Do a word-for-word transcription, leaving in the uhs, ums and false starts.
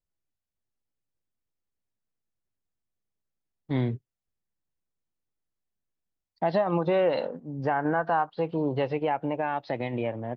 हम्म। अच्छा, मुझे जानना था आपसे कि जैसे कि आपने कहा आप सेकेंड ईयर में हैं,